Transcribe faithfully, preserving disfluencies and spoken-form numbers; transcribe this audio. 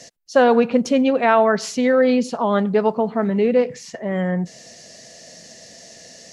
So we continue our series on biblical hermeneutics, and